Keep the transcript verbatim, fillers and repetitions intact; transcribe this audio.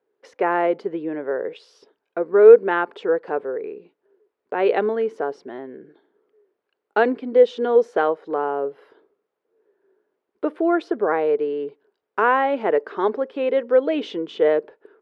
Guide to the Universe, A Roadmap to Recovery by Emily Sussman. Unconditional Self-Love. Before sobriety, I had a complicated relationship